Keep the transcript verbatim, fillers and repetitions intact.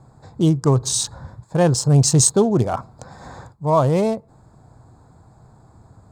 i Guds frälsningshistoria. Vad är